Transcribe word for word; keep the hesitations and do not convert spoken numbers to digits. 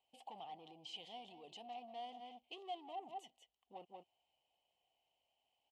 يصرفكم عن الانشغال وجمع المال إلا الموت.